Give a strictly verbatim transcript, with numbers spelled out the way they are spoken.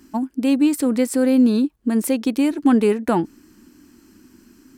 देवी चौदेश्वरीनि मोनसे गिदिर मन्दिर दं।